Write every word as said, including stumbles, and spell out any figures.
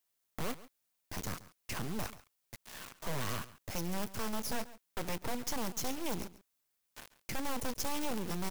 他叫陈某。后来啊，他因为犯了罪，就被关进了监狱里。陈某在监狱里的那